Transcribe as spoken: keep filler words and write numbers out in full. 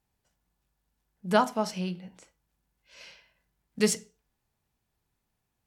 Dat was helend. Dus